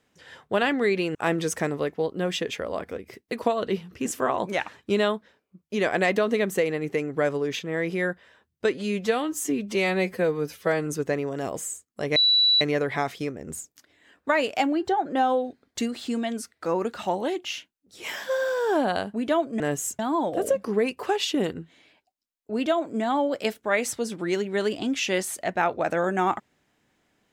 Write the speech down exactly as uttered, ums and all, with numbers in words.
When I'm reading, I'm just kind of like, well, no shit, Sherlock. Like, equality, peace for all. Yeah. You know? You know, and I don't think I'm saying anything revolutionary here, but you don't see Danica with friends with anyone else, like any other half humans. Right. And we don't know, do humans go to college? Yeah. We don't know. No. That's a great question. We don't know if Bryce was really, really anxious about whether or not